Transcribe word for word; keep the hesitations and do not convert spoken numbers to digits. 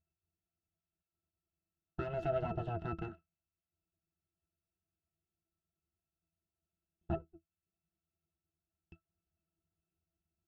पानी से भी ज़्यादा जाता था।